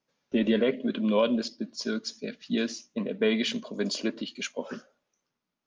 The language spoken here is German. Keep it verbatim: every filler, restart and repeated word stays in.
Der Dialekt wird im Norden des Bezirks Verviers in der belgischen Provinz Lüttich gesprochen.